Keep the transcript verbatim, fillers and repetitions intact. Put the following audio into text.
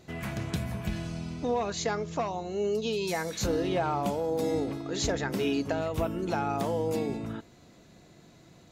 我像风一样自由，就像你的温柔。